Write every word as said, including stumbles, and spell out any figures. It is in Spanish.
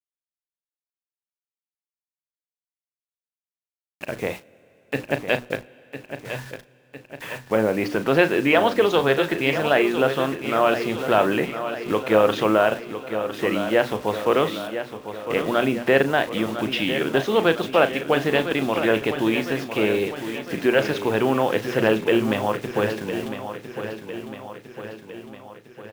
Ok. Bueno, listo. Entonces, digamos que los objetos que tienes en la isla son una balsa inflable, bloqueador solar, cerillas o fósforos, eh, una linterna y un cuchillo. De estos objetos, para ti, ¿cuál sería el primordial que tú dices que si tuvieras que escoger uno, este sería el, el mejor que puedes tener?